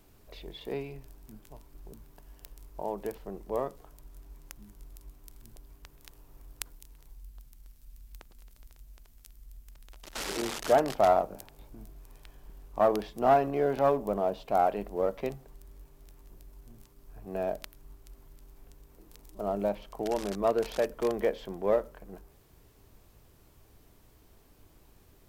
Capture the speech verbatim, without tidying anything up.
You see, all different work. His grandfather. I was nine years old when I started working, and uh, when I left school, my mother said, go and get some work, and